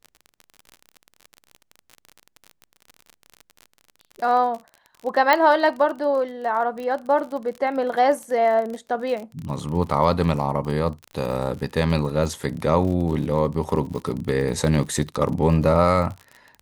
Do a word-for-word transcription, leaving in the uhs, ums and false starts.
اه، وكمان هقولك برضو العربيات برضو بتعمل غاز آه، مش طبيعي. مظبوط، عوادم العربيات آه، بتعمل غاز في الجو اللي هو بيخرج بك- بثاني أكسيد كربون ده.